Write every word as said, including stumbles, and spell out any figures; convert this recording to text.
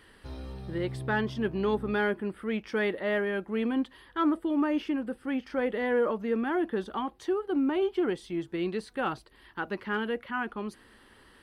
The expansion of North American Free Trade Area Agreement and the formation of the Free Trade Area of the Americas are two of the major issues being discussed at the Canada CARICOM.